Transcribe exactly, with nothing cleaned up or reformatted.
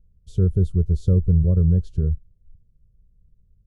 Surface with the soap and water mixture.